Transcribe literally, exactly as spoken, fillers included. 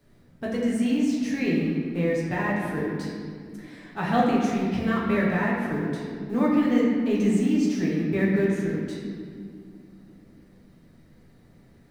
But the diseased tree bears bad fruit. A healthy tree cannot bear bad fruit, nor can a diseased tree bear good fruit.